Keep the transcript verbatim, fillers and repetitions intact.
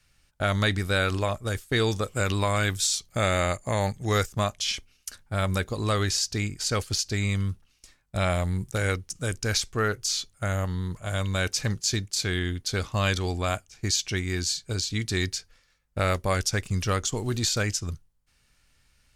Uh, maybe they're li- they feel that their lives uh, aren't worth much. Um, they've got low esteem, self-esteem. Um, they're they're desperate, um, and they're tempted to to hide all that history as as you did uh, by taking drugs. What would you say to them?